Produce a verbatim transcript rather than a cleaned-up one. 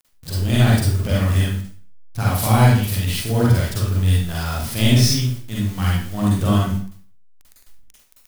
to win. I took a bet on him. Top five, he finished fourth. I took him in uh, fantasy in my one and done